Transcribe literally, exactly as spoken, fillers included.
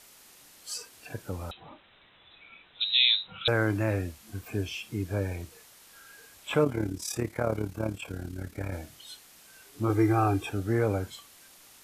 Check the last one. Serenade, the fish evade. Children seek out adventure in their games. Moving on to real exploration.